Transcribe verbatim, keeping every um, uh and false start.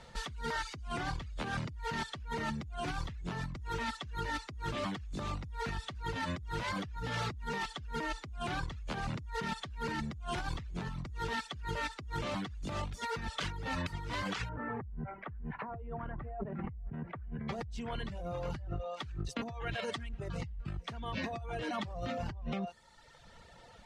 How you wanna feel, baby? What you wanna know? Just pour another drink, baby. Come on, pour a little more.